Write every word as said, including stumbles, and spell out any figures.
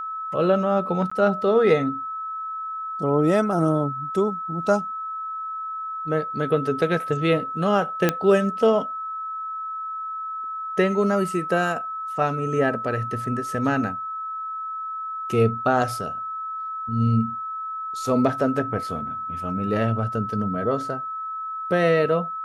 Hola Noah, ¿cómo estás? ¿Todo bien? Todo bien, mano. ¿Tú? ¿Cómo estás? Me, me contenta que estés bien. Noah, te cuento, tengo una visita familiar para este fin de semana. ¿Qué pasa? Mm, Son bastantes personas, mi familia es bastante numerosa, pero